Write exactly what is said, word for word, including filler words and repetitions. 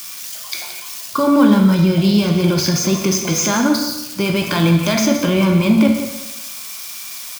Como la mayoría de los aceites pesados, debe calentarse previamente